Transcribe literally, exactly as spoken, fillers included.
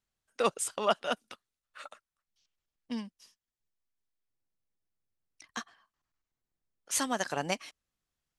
とはサマーランド。うん。あ、サマーだからね。